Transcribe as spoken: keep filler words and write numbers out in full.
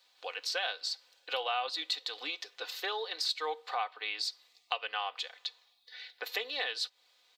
what it says. It allows you to delete the fill and stroke properties of an object. The thing is,